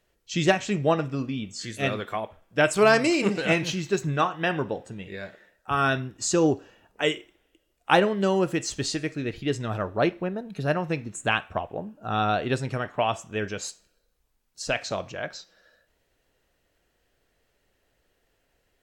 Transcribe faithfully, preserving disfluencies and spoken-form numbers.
She's actually one of the leads. She's the other cop. That's what I mean. And she's just not memorable to me. Yeah. Um. So I I don't know if it's specifically that he doesn't know how to write women, because I don't think it's that problem. Uh, it doesn't come across that they're just sex objects.